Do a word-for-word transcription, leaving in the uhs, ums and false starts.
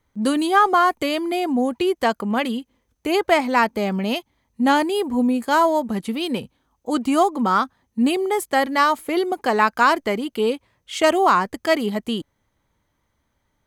દુનિયામાં તેમને મોટી તક મળી તે પહેલાં તેમણે નાની ભૂમિકાઓ ભજવીને ઉદ્યોગમાં નિમ્ન સ્તરના ફિલ્મ કલાકાર તરીકે શરૂઆત કરી હતી.